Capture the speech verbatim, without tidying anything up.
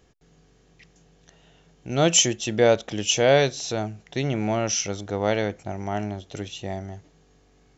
ночью тебя отключается ты не можешь разговаривать нормально с друзьями